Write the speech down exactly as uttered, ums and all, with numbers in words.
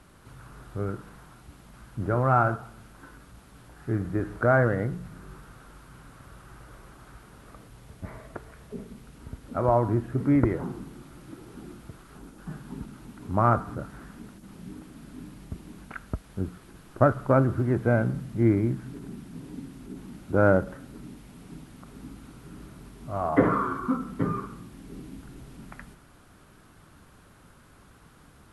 So Yamaraj is describing about his superior master. His first qualification is that uh,